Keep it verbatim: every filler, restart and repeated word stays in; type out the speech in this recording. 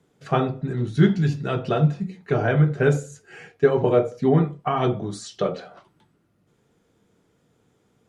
fanden im südlichen Atlantik geheime Tests der Operation Argus statt.